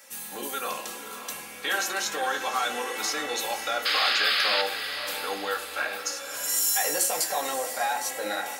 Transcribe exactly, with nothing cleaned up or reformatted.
Moving on. Here's their story behind one of the singles off that project called Nowhere Fast. This song's called Nowhere Fast, and uh,